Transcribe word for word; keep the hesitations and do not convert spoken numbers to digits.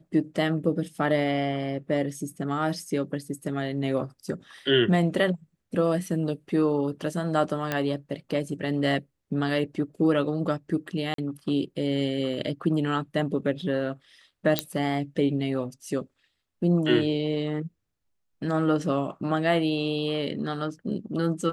più tempo per fare, per sistemarsi o per sistemare il negozio, Mm, mentre l'altro, essendo più trasandato, magari è perché si prende magari più cura, comunque ha più clienti e, e quindi non ha tempo per, per sé e per il negozio. mm. Quindi non lo so, magari non, lo- non so